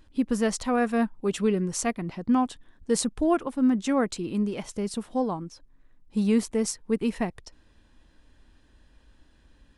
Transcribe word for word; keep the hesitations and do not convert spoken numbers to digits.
He possessed, however, which Willem the Second had not, the support of a majority in the Estates of Holland. He used this with effect.